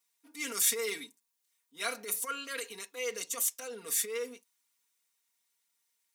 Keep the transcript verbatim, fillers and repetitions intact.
bi no feewi yarde follere ina ɓeyda coftal no feewi